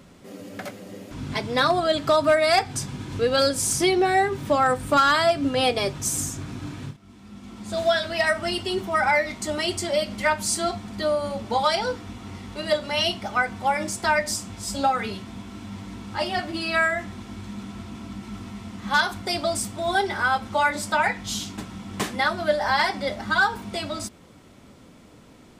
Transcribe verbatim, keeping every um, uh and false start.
And now we will cover it. We will simmer for five minutes. So while we are waiting for our tomato egg drop soup to boil, we will make our cornstarch slurry. I have here half tablespoon of cornstarch. Now we will add half tablespoon